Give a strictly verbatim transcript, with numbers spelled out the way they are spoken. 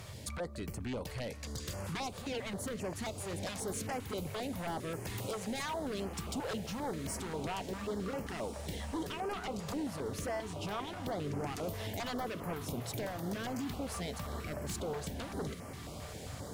expected to be okay. Back here in Central Texas, a suspected bank robber is now linked to a jewelry store robbery in Waco. The owner of Boozer says John Rainwater and another person stole ninety percent of the store's inventory.